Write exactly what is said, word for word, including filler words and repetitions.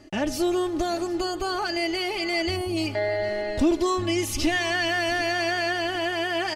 Erzurum dağında da leley leley kurdum iskelet.